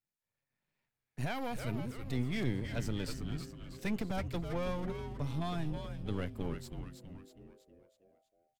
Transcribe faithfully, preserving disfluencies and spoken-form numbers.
How often do you, as a listener, think about the world behind the records?